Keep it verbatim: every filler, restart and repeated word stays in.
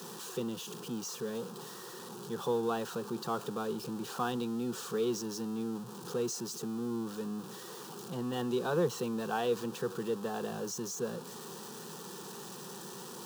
finished piece, right? Your whole life, like we talked about, you can be finding new phrases and new places to move. And and then the other thing that I've interpreted that as is that